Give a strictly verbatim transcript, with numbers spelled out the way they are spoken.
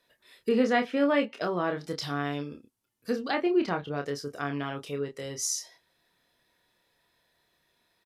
Because I feel like a lot of the time, because I think we talked about this with I'm not okay with this.